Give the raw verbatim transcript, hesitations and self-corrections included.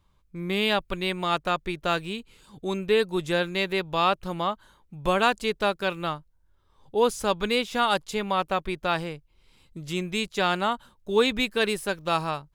में अपने माता-पिता गी उं'दे गुजरने दे बाद थमां बड़ा चेता करनां। ओह् सभनें शा अच्छे माता-पिता हे जिं'दी चाह्‌ना कोई बी करी सकदा हा।